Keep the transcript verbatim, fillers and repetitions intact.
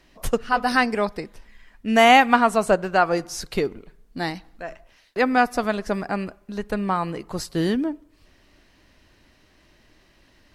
Hade han gråtit? Nej, men han sa så här, det där var ju inte så kul. Nej. Nej. Jag möts av en, liksom, en liten man i kostym.